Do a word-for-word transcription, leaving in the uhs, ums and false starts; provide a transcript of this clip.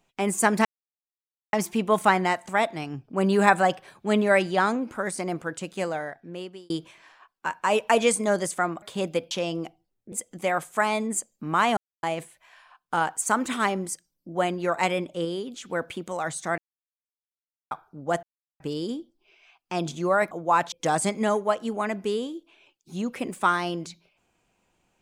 And sometimes people find that threatening when you have like, when you're a young person in particular, maybe I, I just know this from a kid that Ching, their friends, my own life, uh, sometimes when you're at an age where people are starting to figure out what they be and your watch doesn't know what you want to be, you can find